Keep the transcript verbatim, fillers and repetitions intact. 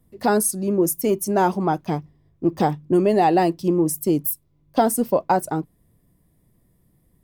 Kansụl Imo Steeti na-ahụ maka nka na omenala nke Imo State, Council for Arts and